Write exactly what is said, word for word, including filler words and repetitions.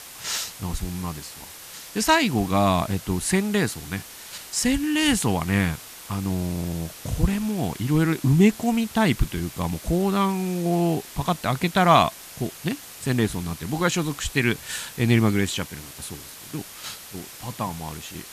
なんかそんなですわ。で、最後が、えっと、洗礼槽ね。洗礼槽はね、あのー、これもいろいろ埋め込みタイプというか、もう講談をパカって開けたら、こうね、洗礼槽になってる。僕が所属してる練馬グレースチャペルなんかそうですけど、パターンもあるし、